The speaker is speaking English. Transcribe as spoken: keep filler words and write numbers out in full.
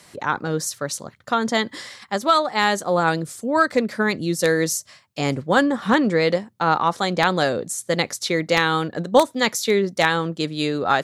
Atmos for select content, as well as allowing four concurrent users and one hundred uh, offline downloads. The next tier down, both next tiers down give you uh,